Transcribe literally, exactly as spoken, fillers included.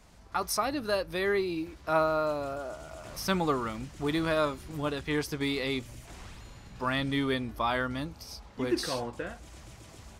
outside of that very uh, similar room, we do have what appears to be a brand new environment. You which, could call it that.